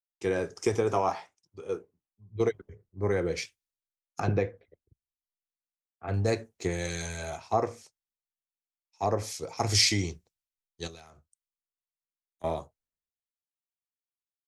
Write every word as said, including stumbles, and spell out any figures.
كده كده تلاتة واحد. د دورك دوري يا باشا. عندك عندك آآ حرف حرف حرف الشين. يالّا يا عم. آه.